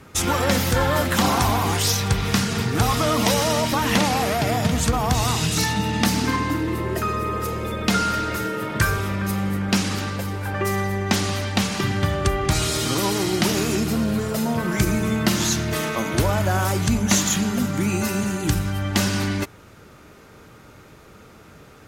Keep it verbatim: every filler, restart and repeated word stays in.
It's worth the cost. All the hope I had is lost. Throw away the memories of what I used to be.